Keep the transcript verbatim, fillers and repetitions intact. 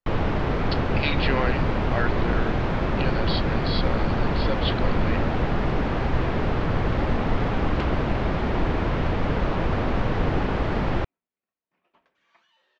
He joined Arthur Guinness and Son, and subsequently